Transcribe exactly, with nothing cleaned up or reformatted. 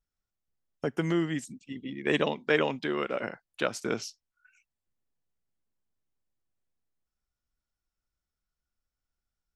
Like the movies and T V, they don't they don't do it uh, justice.